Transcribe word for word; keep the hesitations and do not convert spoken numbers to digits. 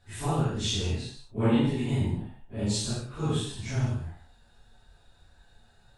We followed the chaise, went into the inn, and stuck close to the traveller.